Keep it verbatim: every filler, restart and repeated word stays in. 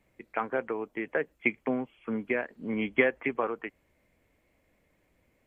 장사도 되다 직동 순계 니게티 바로 되